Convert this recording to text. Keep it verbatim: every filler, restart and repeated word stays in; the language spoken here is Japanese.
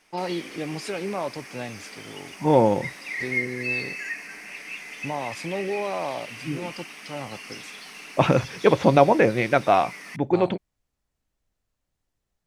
あ、いいや、もちろん今は取ってないんですけど、ああ。で、まあ、その後は自分は取取らなかったです。あ、やっぱそんなもんだよね。なんか、僕のとあ